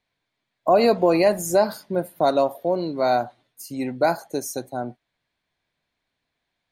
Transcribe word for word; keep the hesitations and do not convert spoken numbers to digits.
آیا باید زخم فلاخن و تیربخت ستم